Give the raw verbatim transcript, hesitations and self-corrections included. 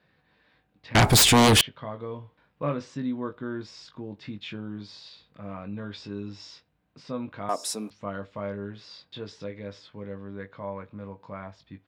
Tapestry of Chicago. A lot of city workers, school teachers, uh, nurses, some cops, some firefighters, just I guess whatever they call like middle class people.